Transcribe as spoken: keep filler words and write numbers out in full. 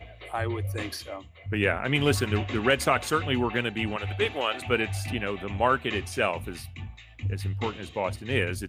I would think so. But yeah, I mean, listen, the, the Red Sox certainly were going to be one of the big ones, but it's, you know, the market itself is as important as Boston is. It,